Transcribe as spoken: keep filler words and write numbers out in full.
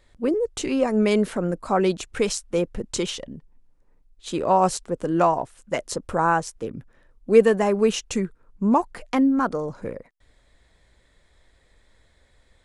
When the two young men from the college pressed their petition, she asked with a laugh that surprised them whether they wished to mock and muddle her.